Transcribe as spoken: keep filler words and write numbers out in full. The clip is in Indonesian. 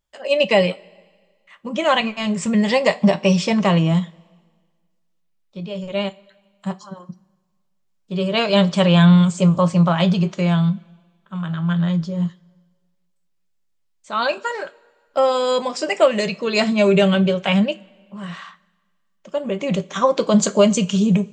Ini kali ya. Mungkin orang yang sebenarnya nggak nggak passion kali ya. Jadi akhirnya, uh, uh, jadi akhirnya yang cari yang simple-simple aja gitu, yang aman-aman aja. Soalnya kan, eh, maksudnya kalau dari kuliahnya udah ngambil teknik, wah, itu kan berarti udah tahu tuh konsekuensi kehidupan.